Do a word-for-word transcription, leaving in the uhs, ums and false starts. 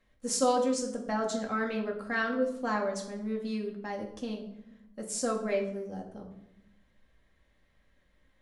The soldiers of the Belgian army were crowned with flowers when reviewed by the king that so bravely led them.